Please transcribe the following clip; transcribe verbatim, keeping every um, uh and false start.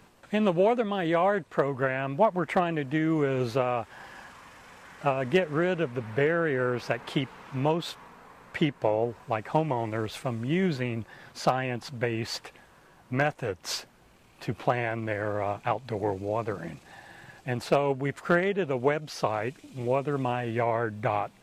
In the Water My Yard program, what we're trying to do is uh, uh, get rid of the barriers that keep most people, like homeowners, from using science-based methods to plan their uh, outdoor watering. And so we've created a website, water my yard dot